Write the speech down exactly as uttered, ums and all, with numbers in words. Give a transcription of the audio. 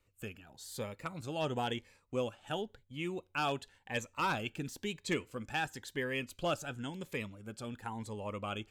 anything else. Uh, Counsel Auto Body will help you out, as I can speak to from past experience. Plus, I've known the family that's owned Counsel Auto Body